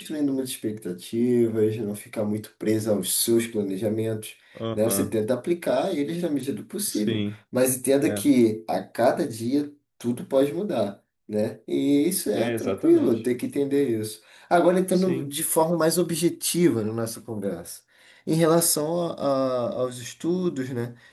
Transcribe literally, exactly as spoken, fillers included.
construindo muitas expectativas, não ficar muito preso aos seus planejamentos, né? Você Aham. tenta aplicar eles na medida do possível, Sim. mas entenda É. que a cada dia tudo pode mudar, né? E isso é É, tranquilo, exatamente. ter que entender isso. Agora, entrando Sim. de forma mais objetiva na nossa conversa, em relação a- a- aos estudos, né?